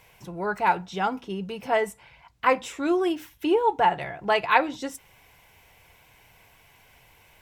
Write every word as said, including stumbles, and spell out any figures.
workout junkie because I truly feel better. Like I was just